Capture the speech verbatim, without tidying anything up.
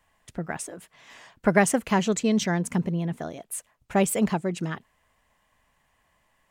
Progressive. Progressive Casualty Insurance Company and Affiliates. Price and coverage match.